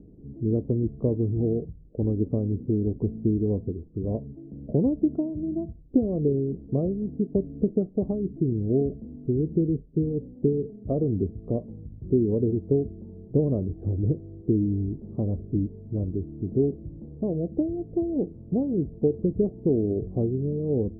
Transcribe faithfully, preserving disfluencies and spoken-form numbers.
にがつみっかぶんをこの時間に収録しているわけですが、この時間になってまで毎日ポッドキャスト配信を続ける必要ってあるんですかって言われると、どうなんでしょうねっていう話なんですけど、もともと毎日ポッドキャストを始めようっ